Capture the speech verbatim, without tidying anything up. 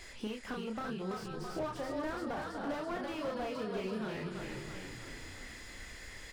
Here come the bundles. What a number! No wonder you were late in getting home.